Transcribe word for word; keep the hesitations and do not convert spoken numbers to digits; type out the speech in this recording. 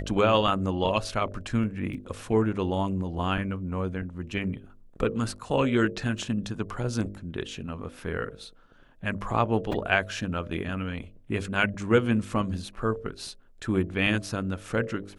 dwell on the lost opportunity afforded along the line of Northern Virginia, but must call your attention to the present condition of affairs and probable action of the enemy, if not driven from his purpose to advance on the Fredericksburg